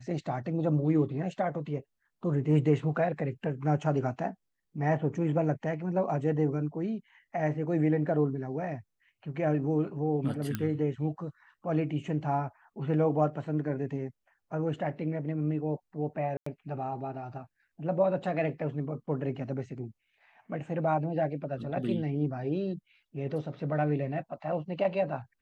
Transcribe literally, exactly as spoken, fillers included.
जैसे स्टार्टिंग में जब मूवी होती है ना, स्टार्ट होती है, तो रितेश देशमुख का यार कैरेक्टर इतना अच्छा दिखाता है. मैं सोचूं इस बार लगता है कि मतलब अजय देवगन को ही ऐसे कोई विलेन का रोल मिला हुआ है. क्योंकि अब वो वो मतलब अच्छा। रितेश देशमुख पॉलिटिशियन था, उसे लोग बहुत पसंद करते थे, और वो स्टार्टिंग में अपनी मम्मी को वो पैर दबा दबा रहा था. मतलब बहुत अच्छा कैरेक्टर उसने पोर्ट्रे किया था बेसिकली. बट फिर बाद में जाके पता चला कि बिल नहीं भाई, ये तो सबसे बड़ा विलेन है. पता है उसने क्या किया था?